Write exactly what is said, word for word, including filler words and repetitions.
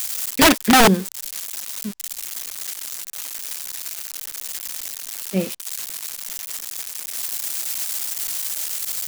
음. 음. 네.